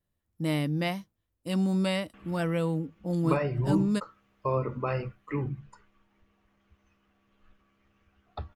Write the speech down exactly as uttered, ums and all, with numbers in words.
na-eme emume nwere onwe by hook emume or by crook.